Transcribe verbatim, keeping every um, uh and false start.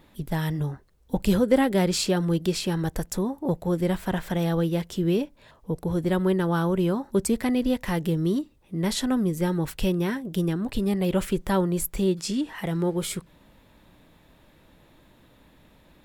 ithano. Ũkĩhũthĩra ngari cia mũingĩ cia matatũ, ũkũhũthĩra barabara ya Waiyaki Way, ũkũhũthĩra mwena wa ũrĩo, ũtuĩkanĩrie Kangemi, National Museum of Kenya, nginya mũkinye Nairobi Town Stage, harĩa mũgũcuka